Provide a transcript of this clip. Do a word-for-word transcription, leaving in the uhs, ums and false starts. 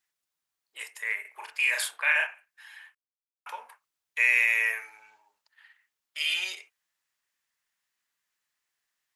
este, curtida su cara. Eh, y